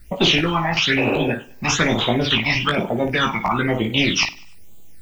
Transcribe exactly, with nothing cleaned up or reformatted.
مش اللي هو نفس كده مثلا خلصت الجيش بقى الحاجات دي هتتعلمها في الجيش.